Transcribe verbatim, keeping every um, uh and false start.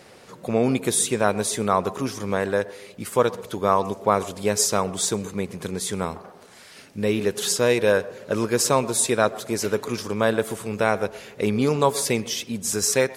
Como a única Sociedade Nacional da Cruz Vermelha e fora de Portugal no quadro de ação do seu movimento internacional. Na Ilha Terceira, a delegação da Sociedade Portuguesa da Cruz Vermelha foi fundada em mil novecentos e dezassete